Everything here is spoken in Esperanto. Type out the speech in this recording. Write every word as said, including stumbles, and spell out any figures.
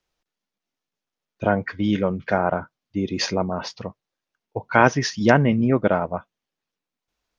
Trankvilon, kara, diris la mastro, okazis ja nenio grava.